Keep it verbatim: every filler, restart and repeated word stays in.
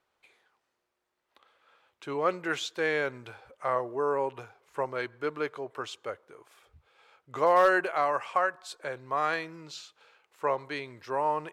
to understand our world from a biblical perspective. Guard our hearts and minds from being drawn